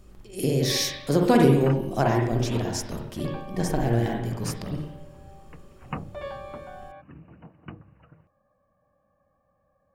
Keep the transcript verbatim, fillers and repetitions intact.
és azok nagyon jó arányban csíráztak ki, de aztán előajándékoztam.